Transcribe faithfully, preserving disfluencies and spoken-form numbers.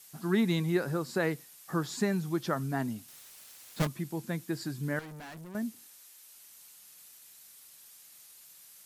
reading, he'll, he'll say, her sins which are many. Some people think this is Mary Magdalene.